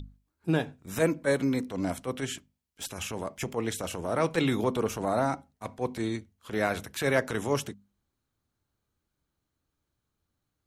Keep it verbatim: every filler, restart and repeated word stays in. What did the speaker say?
Ναι. Δεν παίρνει τον εαυτό της στα σοβα... πιο πολύ στα σοβαρά, ούτε λιγότερο σοβαρά από ό,τι χρειάζεται. Ξέρει ακριβώς τι